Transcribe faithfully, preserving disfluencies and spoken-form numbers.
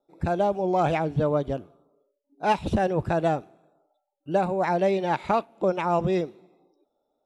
كلام الله عز وجل أحسن كلام، له علينا حق عظيم